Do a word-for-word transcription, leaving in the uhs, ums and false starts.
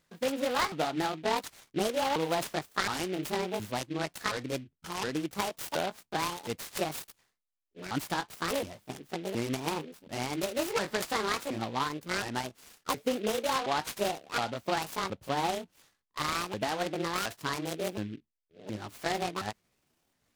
things you love about Meltbreath. Maybe a little less refined and kind of like more targeted party type stuff, but it's just non-stop fun and something in the end. And this is my first time watching it in a long time. I, I think maybe I watched it uh, before I saw the play, uh, but that would have been the last time maybe, and, you know, further back.